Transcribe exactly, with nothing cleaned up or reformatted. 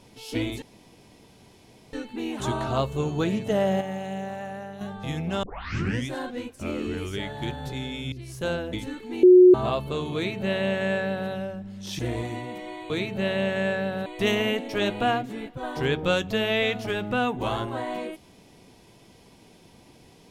She took me to cover way there. You know, a really good teaser. Took me halfway there. She way there. Day tripper, tripper, day tripper, one way.